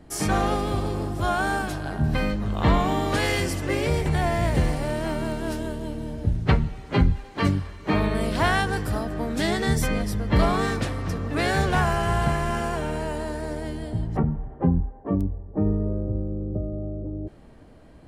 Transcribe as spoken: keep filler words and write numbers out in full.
It's over, I'll always be there. Only have a couple minutes, yes, we're going back to real life.